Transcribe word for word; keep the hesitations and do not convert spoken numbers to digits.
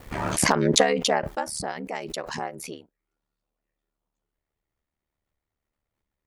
沉醉着不想繼續向前